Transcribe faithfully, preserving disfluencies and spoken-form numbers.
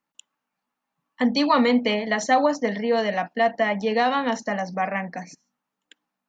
Antiguamente las aguas del Río de la Plata llegaban hasta las barrancas.